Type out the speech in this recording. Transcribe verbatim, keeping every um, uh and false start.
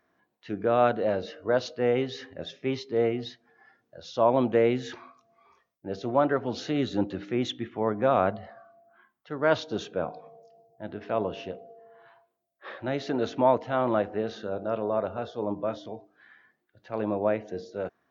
to God as rest days, as feast days, as solemn days. And it's a wonderful season to feast before God, to rest a spell, and to fellowship. Nice in a small town like this, uh, not a lot of hustle and bustle. I was telling my wife this uh,